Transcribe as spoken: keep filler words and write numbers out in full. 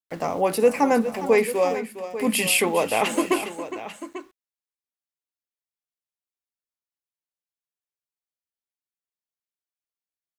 的，我觉得他们不会说不支持我的。